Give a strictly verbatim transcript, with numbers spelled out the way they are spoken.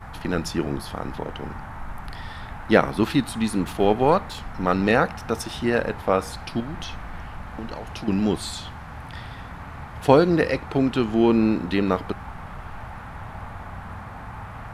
Finanzierungsverantwortung. Ja, soviel zu diesem Vorwort. Man merkt, dass sich hier etwas tut und auch tun muss. Folgende Eckpunkte wurden demnach